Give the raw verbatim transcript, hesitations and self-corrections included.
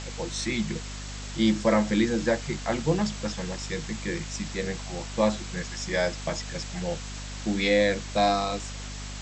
de bolsillo y fueran felices, ya que algunas personas sienten que si tienen como todas sus necesidades básicas como cubiertas,